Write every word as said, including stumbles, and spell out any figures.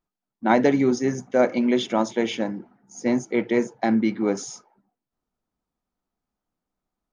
Neither uses the English translation, since it is ambiguous.